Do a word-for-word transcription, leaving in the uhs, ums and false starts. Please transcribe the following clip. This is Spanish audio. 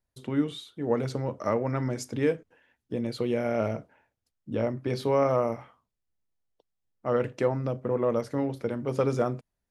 estudios, igual hacemos, hago una maestría y en eso ya, ya empiezo a, a ver qué onda, pero la verdad es que me gustaría empezar desde antes.